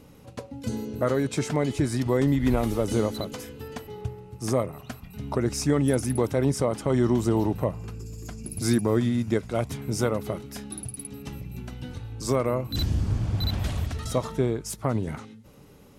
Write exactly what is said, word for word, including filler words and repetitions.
برای چشمانی که زیبایی می‌بینند و ظرافت. زارا، کلکسیونی از زیباترین ساعت‌های روز اروپا. زیبایی، دقت، ظرافت. زارا، ساخت اسپانیا.